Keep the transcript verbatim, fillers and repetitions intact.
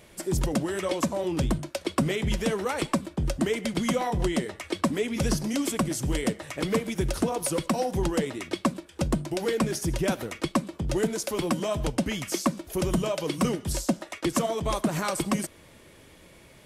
is for weirdos only. Maybe they're right. Maybe we are weird. Maybe this music is weird. And maybe the clubs are overrated. But we're in this together. We're in this for the love of beats, for the love of loops. It's all about the house music.